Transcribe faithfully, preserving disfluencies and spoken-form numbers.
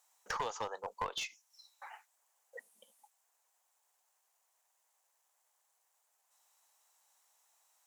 特色的那种歌曲。